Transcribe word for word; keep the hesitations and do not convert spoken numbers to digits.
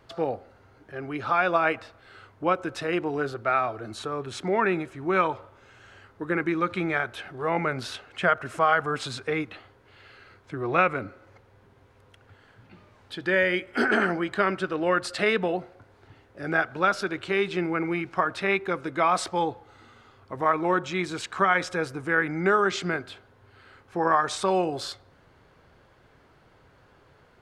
gospel, and we highlight what the table is about. And so this morning, if you will, we're going to be looking at Romans chapter five, verses eight through eleven. Today, we come to the Lord's table, and that blessed occasion when we partake of the gospel of our Lord Jesus Christ as the very nourishment for our souls.